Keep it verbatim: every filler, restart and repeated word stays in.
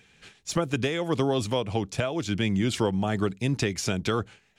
Spent the day over at the Roosevelt Hotel, which is being used for a migrant intake center.